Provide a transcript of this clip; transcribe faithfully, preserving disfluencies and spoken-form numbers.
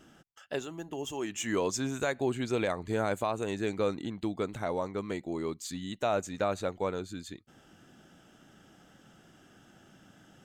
哎，顺便多说一句哦，其实在过去这两天还发生一件跟印度、跟台湾、跟美国有极大极大相关的事情。